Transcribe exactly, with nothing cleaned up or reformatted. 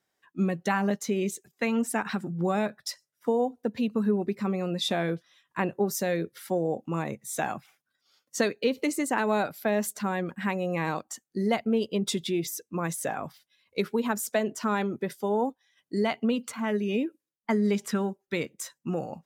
modalities, things that have worked for the people who will be coming on the show and also for myself. So if this is our first time hanging out, let me introduce myself. If we have spent time before, let me tell you a little bit more.